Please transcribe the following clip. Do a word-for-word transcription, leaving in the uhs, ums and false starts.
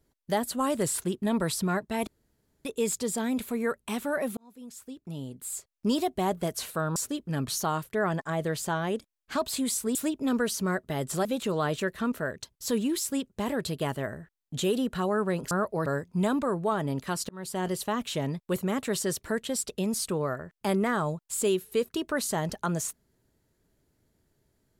That's why the Sleep Number Smart Bed is designed for your ever-evolving sleep needs. Need a bed that's firm, Sleep Number softer on either side? Helps you sleep. Sleep Number Smart Beds let visualize your comfort, so you sleep better together. J D Power ranks our order number one in customer satisfaction with mattresses purchased in-store. And now, save fifty percent on the